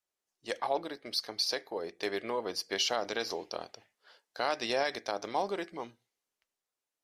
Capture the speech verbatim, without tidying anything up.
Ja algoritms, kam sekoji, tevi ir novedis pie šāda rezultāta, kāda jēga tādam algoritmam?